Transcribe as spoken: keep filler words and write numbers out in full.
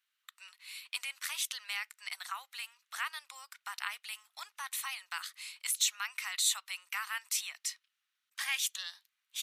In den Prechtelmärkten in Raubling, Brannenburg, Bad Aibling und Bad Feilenbach ist Schmankerl-Shopping garantiert. Prechtel.